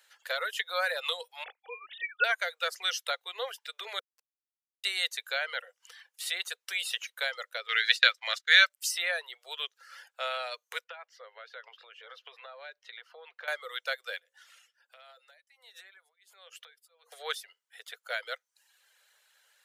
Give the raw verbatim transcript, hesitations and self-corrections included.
Короче говоря, ну, всегда, когда слышу такую новость, ты думаешь, все эти камеры, все эти тысячи камер, которые висят в Москве, все они будут э, пытаться, во всяком случае, распознавать телефон, камеру и так далее. Э, на этой неделе выяснилось, что их целых восемь этих камер.